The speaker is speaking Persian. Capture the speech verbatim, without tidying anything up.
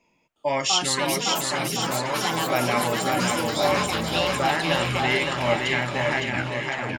آشنایی و لوازم کار و نحوه کارکرد هر نفر